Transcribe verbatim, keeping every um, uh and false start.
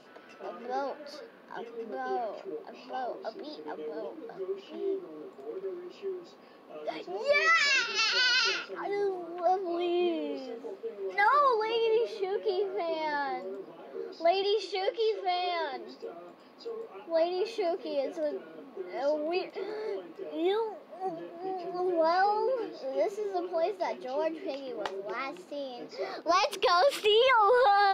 A boat. A boat. A boat. A beat. A boat. A beat. Yeah! Lovely. No, Lady Shuki fan. Lady Shuki fan. Lady Shuki is a, a weird. You. Well, this is the place that George Piggy was last seen. Let's go steal her.